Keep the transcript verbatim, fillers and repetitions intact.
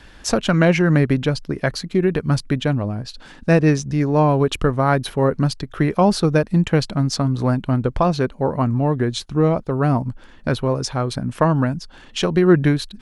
Such a measure may be justly executed, it must be generalized. That is, the law which provides for it must decree also that interest on sums lent on deposit or on mortgage throughout the realm, as well as house and farm rents, shall be reduced